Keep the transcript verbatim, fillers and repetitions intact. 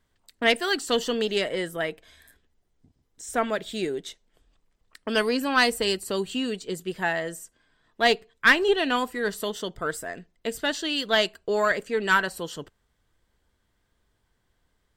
And I feel like social media is like somewhat huge. And the reason why I say it's so huge is because, like, I need to know if you're a social person, especially, like, or if you're not a social person.